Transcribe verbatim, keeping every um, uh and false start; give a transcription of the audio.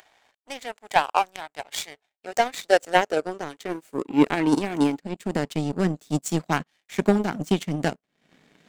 内政部长奥尼尔表示，由当时的泽拉德工党政府于二零一二年推出的这一问题计划是工党继承的